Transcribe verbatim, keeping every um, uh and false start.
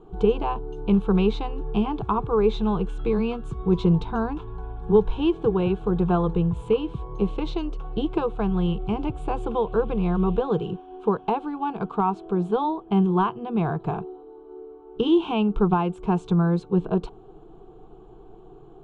data, information, and operational experience, which in turn will pave the way for developing safe, efficient, eco-friendly, and accessible urban air mobility for everyone across Brazil and Latin America. E Hang provides customers with a